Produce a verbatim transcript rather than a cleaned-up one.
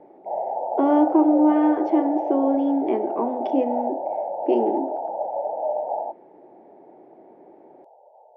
Er Kong Wah, Chan So Lin, and Ong Kian Peng.